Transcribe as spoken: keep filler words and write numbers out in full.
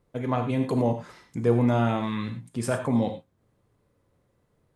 que más bien como de una, mm, quizás como